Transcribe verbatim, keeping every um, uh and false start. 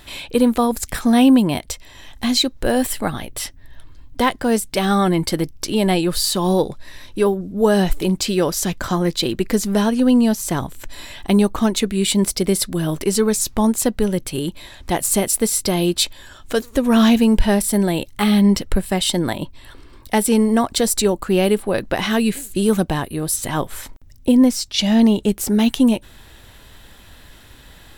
It involves claiming it as your birthright. That goes down into the D N A, your soul, your worth, into your psychology, because valuing yourself and your contributions to this world is a responsibility that sets the stage for thriving personally and professionally, as in not just your creative work, but how you feel about yourself. In this journey, it's making it